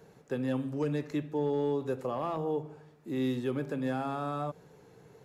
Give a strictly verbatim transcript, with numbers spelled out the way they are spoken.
tenía un buen equipo de trabajo y yo me tenía